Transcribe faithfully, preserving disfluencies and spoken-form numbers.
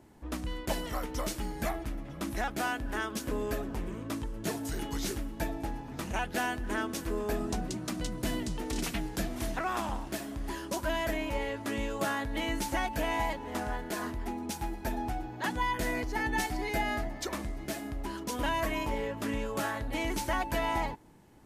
Everyone is taken. Everyone is taken.